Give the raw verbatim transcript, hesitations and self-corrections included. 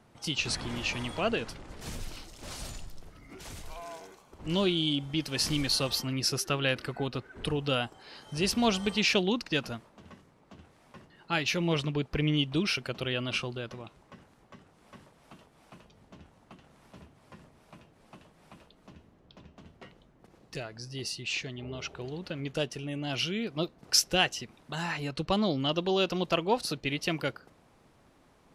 Практически ничего не падает. Ну и битва с ними, собственно, не составляет какого-то труда. Здесь может быть еще лут где-то. А, еще можно будет применить души, которые я нашел до этого. Так, здесь еще немножко лута. Метательные ножи. Ну, кстати, а, я тупанул. Надо было этому торговцу перед тем, как